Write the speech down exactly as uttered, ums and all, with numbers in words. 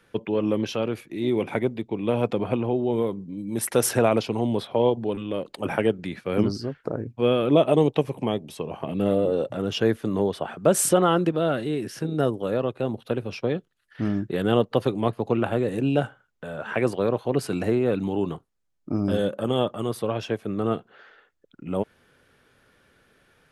ولا مش عارف ايه والحاجات دي كلها. طب هل هو مستسهل علشان هم اصحاب ولا الحاجات دي، فاهم؟ بالظبط ايوه. فلا انا متفق معاك بصراحة. انا انا شايف ان هو صح، بس انا عندي بقى ايه سنة صغيرة كده مختلفة شوية. امم. يعني انا اتفق معاك في كل حاجة الا آه، حاجة صغيرة خالص اللي هي المرونة. امم. آه، انا انا صراحة شايف ان انا لو